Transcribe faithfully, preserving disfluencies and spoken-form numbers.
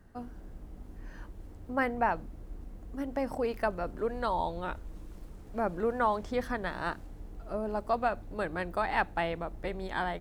เออมันแบบมันไปคุยกับแบบรุ่นน้องอะแบบรุ่นน้องที่คณะเออแล้วก็แบบเหมือนมันก็แอบไปแบบไปมีอะไร